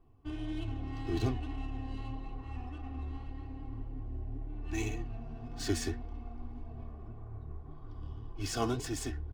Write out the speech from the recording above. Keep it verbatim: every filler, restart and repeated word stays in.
Duydun? Neyi? Sesi. İsa'nın sesi.